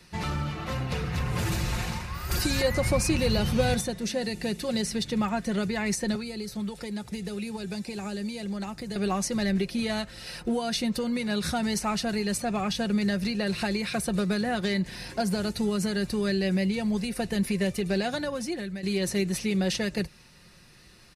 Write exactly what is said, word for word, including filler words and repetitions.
في تفاصيل الأخبار، ستشارك تونس في اجتماعات الربيع السنوية لصندوق النقد الدولي والبنك العالمي المنعقدة بالعاصمة الأمريكية واشنطن من الخامس عشر إلى السابع عشر من أبريل الحالي حسب بلاغ أصدرته وزارة المالية، مضيفة في ذات البلاغ أن وزير المالية سيد سليم شاكر